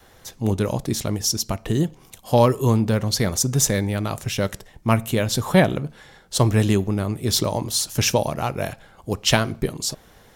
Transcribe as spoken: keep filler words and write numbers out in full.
moderat islamistiskt parti, har under de senaste decennierna försökt markera sig själv som religionen islams försvarare och champions.